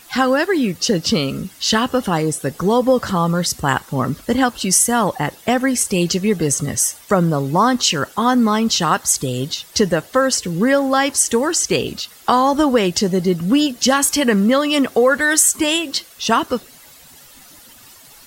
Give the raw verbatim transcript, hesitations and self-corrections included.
However you cha-ching, Shopify is the global commerce platform that helps you sell at every stage of your business. From the launch your online shop stage to the first real-life store stage, all the way to the did we just hit a million orders stage? Shopify.